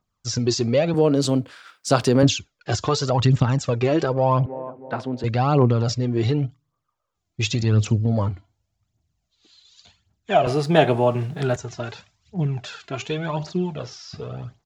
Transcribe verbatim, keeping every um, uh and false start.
dass es ein bisschen mehr geworden ist und sagt der Mensch, es kostet auch den Verein zwar Geld, aber das ist uns egal oder das nehmen wir hin. Wie steht ihr dazu, Roman? Ja, das ist mehr geworden in letzter Zeit. Und da stehen wir auch zu, dass äh,